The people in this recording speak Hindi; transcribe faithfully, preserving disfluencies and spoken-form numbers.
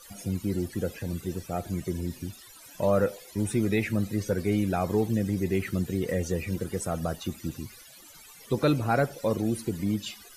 सिंह की रूसी रक्षा मंत्री के साथ मीटिंग हुई थी और रूसी विदेश मंत्री सर्गेई लावरोव ने भी विदेश मंत्री एस जयशंकर के साथ बातचीत की थी। तो कल भारत और रूस के बीच